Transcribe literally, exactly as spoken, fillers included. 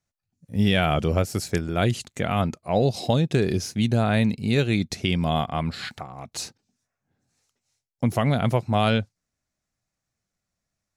Ja, du hast es vielleicht geahnt. Auch heute ist wieder ein Eri-Thema am Start. Und fangen wir einfach mal